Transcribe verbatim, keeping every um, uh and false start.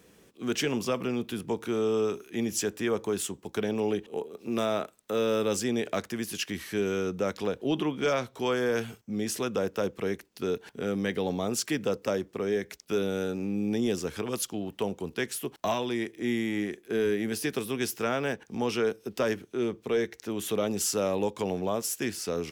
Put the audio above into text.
većinom zabrinuti zbog e, inicijativa koje su pokrenuli na e, razini aktivističkih e, dakle udruga koje misle da je taj projekt e, megalomanski, da taj projekt e, nije za Hrvatsku u tom kontekstu, ali i e, investitor s druge strane može taj e, projekt u suradnji sa lokalnom vlasti, sa